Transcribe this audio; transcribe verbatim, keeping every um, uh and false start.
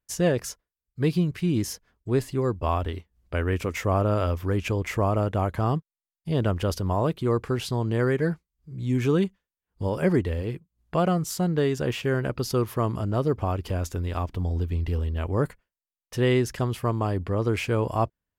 Six, Making Peace with Your Body by Rachel Trotta of rachel trotta dot com. And I'm Justin Malik, your personal narrator, usually, well, every day, but on Sundays I share an episode from another podcast in the Optimal Living Daily Network. Today's comes from my brother's show, Op-